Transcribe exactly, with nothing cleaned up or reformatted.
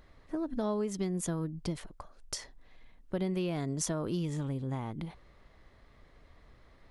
Philip had always been so difficult, but in the end so easily led.